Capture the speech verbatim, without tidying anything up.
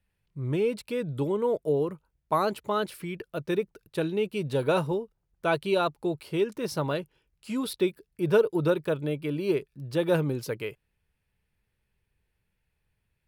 मेज के दोनों ओर पाँच पाँच फ़ीट अतिरिक्त चलने की जगह हो ताकि आपको खेलते समय क्यू स्टिक इधर उधर करने के लिए जगह मिल सके।